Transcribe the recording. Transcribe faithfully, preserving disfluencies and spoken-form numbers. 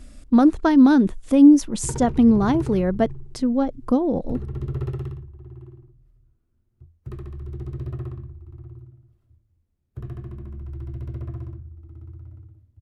Month by month, things were stepping livelier, but to what goal?